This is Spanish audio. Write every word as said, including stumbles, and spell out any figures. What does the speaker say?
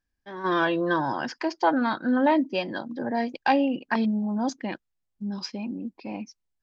Ay, no, es que esto no, no la entiendo. De verdad, hay, hay unos que no sé ni qué es.